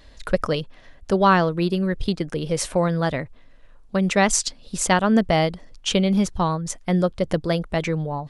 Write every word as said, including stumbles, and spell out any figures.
quickly, the while reading repeatedly his foreign letter. When dressed, he sat on the bed, chin in his palms, and looked at the blank bedroom wall.